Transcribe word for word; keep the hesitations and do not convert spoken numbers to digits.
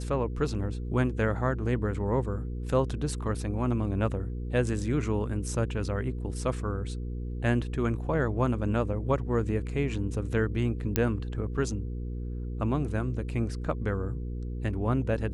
His fellow prisoners, when their hard labors were over, fell to discoursing one among another, as is usual in such as are equal sufferers, and to inquire one of another what were the occasions of their being condemned to a prison. Among them the king's cupbearer, and one that had